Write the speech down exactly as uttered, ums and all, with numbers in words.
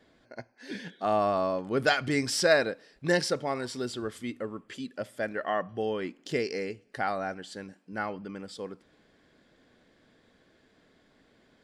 uh, with that being said, next up on this list, a repeat, a repeat offender, our boy K A, Kyle Anderson, now with the Minnesota